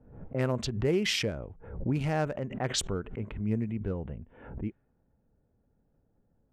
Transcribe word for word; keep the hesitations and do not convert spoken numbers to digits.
And on today's show, we have an expert in community building, the